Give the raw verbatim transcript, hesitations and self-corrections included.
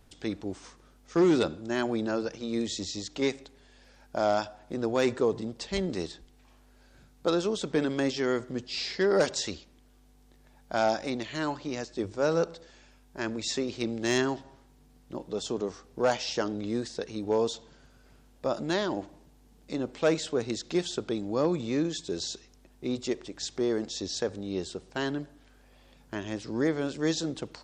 people f- through them. Now we know that he uses his gift uh, in the way God intended. But there's also been a measure of maturity uh, in how he has developed, and we see him now, not the sort of rash young youth that he was, but now in a place where his gifts are being well used as Egypt experiences seven years of famine and has risen to